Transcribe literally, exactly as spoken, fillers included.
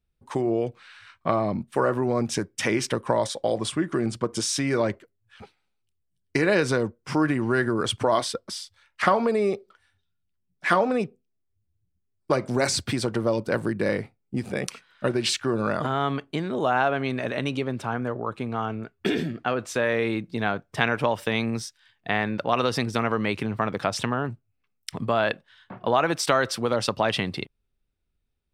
cool um, for everyone to taste across all the Sweetgreens, but to see like it is a pretty rigorous process. How many, how many like recipes are developed every day, you think? Or are they just screwing around? Um, in the lab, I mean, at any given time, they're working on, I would say, you know, ten or twelve things. And a lot of those things don't ever make it in front of the customer. But a lot of it starts with our supply chain team.